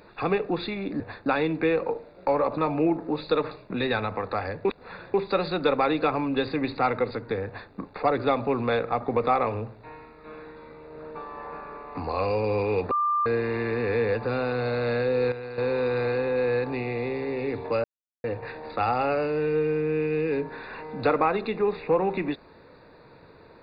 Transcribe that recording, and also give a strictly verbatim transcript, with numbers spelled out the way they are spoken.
हमें उसी लाइन पे और अपना मूड उस तरफ ले जाना पड़ता है। उस, उस तरह से दरबारी का हम जैसे विस्तार कर सकते हैं। फॉर एग्जाम्पल मैं आपको बता रहा हूँ, दरबारी की जो स्वरों की